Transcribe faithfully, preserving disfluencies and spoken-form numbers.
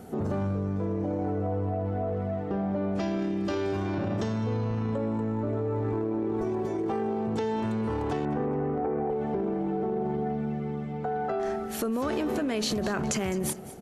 For more information about T E N S,